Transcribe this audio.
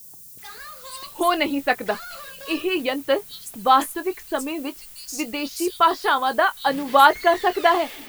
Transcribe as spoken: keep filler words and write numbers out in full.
ਹੋ ਨਹੀਂ ਸਕਦਾ। ਇਹ ਯੰਤਰ ਵਾਸਤਵਿਕ ਸਮੇਂ ਵਿੱਚ ਵਿਦੇਸ਼ੀ ਭਾਸ਼ਾਵਾਂ ਦਾ ਅਨੁਵਾਦ ਕਰ ਸਕਦਾ ਹੈ।